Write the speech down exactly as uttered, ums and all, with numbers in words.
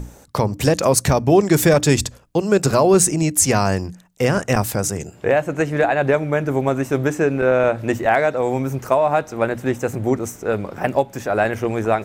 Komplett aus Carbon gefertigt und mit Rauhes Initialen R R versehen. Ja, ist tatsächlich wieder einer der Momente, wo man sich so ein bisschen, äh, nicht ärgert, aber wo man ein bisschen Trauer hat, weil natürlich das ein Boot ist, ähm, rein optisch alleine schon, muss ich sagen,